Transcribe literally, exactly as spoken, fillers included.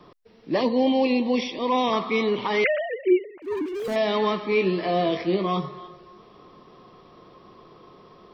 لهم البشرى في الحياة وفي الآخرة